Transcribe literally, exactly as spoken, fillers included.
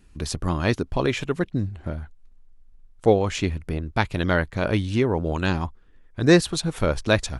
surprised that Polly should have written her, for she had been back in America a year or more now, and this was her first letter.